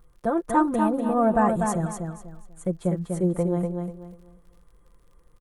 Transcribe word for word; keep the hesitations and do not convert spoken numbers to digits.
Don't tell me any more about yourself, said Jem soothingly.